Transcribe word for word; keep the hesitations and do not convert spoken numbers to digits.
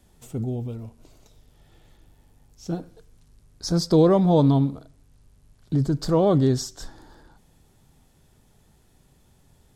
för gåvor. Sen, sen står det om honom lite tragiskt.